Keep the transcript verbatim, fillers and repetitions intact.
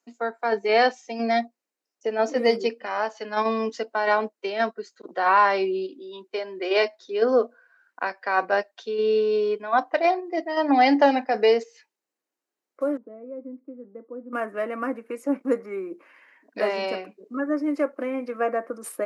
Se for fazer assim, né? Se não se hum. dedicar, se não separar um tempo, estudar e, e entender aquilo, acaba que não aprende, né? Não entra na cabeça. Pois é, e a gente, depois de mais velha, é mais difícil ainda de... da gente É, aprender. Mas a gente aprende, vai dar tudo certo.